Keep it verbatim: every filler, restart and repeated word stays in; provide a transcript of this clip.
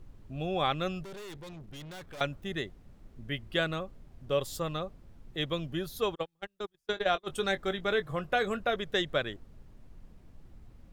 ମୁଁ ଆନନ୍ଦରେ ଏବଂ ବିନା କ୍ଳାନ୍ତିରେ ବିଜ୍ଞାନ, ଦର୍ଶନ ଏବଂ ବିଶ୍ୱ ବ୍ରହ୍ମାଣ୍ଡ ବିଷୟରେ ଆଲୋଚନା କରିବାରେ ଘଣ୍ଟା ଘଣ୍ଟା ବିତାଇପାରେ।